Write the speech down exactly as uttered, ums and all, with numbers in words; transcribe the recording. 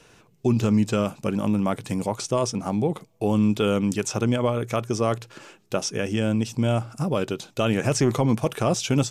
Untermieter bei den Online-Marketing-Rockstars in Hamburg. Und ähm, jetzt hat er mir aber gerade gesagt, dass er hier nicht mehr arbeitet. Daniel, herzlich willkommen im Podcast. Schön, dass